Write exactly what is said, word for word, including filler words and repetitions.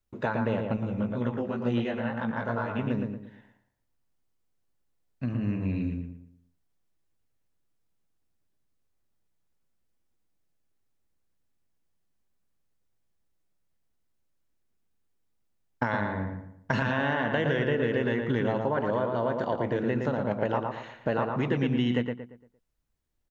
กลางแดดมันเหมือนมันอุณหภูมิมันตีกันนะอันอันตรายนิดนึงอืมอ่าอ่าได้เลยได้เลยได้เลยหรือเราก็ว่าเดี๋ยวว่าเราว่าจะออกไปเดินเล่นสักหน่อยแบบไปรับไปรับวิตามินดีจาก